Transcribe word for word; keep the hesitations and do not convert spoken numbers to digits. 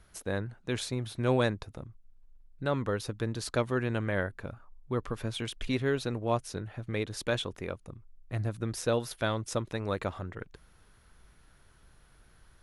then, there seems no end to them. Numbers have been discovered in America, where Professors Peters and Watson have made a specialty of them, and have themselves found something like a hundred.